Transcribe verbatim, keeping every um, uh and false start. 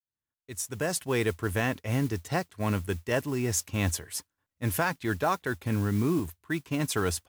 It's the best way to prevent and detect one of the deadliest cancers. In fact, your doctor can remove precancerous